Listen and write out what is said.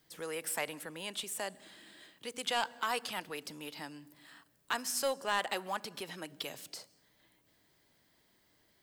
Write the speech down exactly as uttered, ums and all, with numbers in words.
It's really exciting for me. And she said, Ritija, I can't wait to meet him. I'm so glad. I want to give him a gift.